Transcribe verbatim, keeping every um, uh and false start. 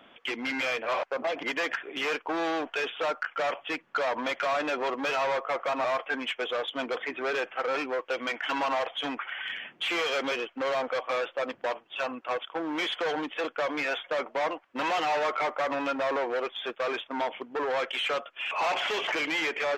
Մի միայն հաղթանակ, գիտեք, երկու տեսակ կարծիք կա, մեկ այն է, որ մեր հավաքականը արդեն, ինչպես ասում են, գլխից վեր է թռել, որտեղ մենք նման արդյունք չի եղել մեր նոր անկախ Հայաստանի պարտության ընթացքում, մյուս կողմից էլ կա մի հստակ բան, նման հավաքական ունենալով, որը ցույց է տալիս նման ֆուտբոլ, ուղղակի շատ ափսոս կլինի, եթե